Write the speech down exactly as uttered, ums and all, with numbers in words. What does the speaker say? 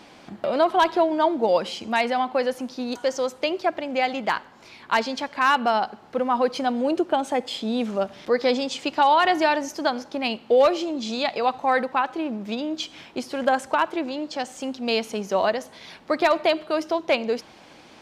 Eu não vou falar que eu não goste, mas é uma coisa assim que as pessoas têm que aprender a lidar. A gente acaba por uma rotina muito cansativa, porque a gente fica horas e horas estudando, que nem hoje em dia eu acordo quatro e vinte, estudo das quatro e vinte às cinco e meia, seis horas, porque é o tempo que eu estou tendo.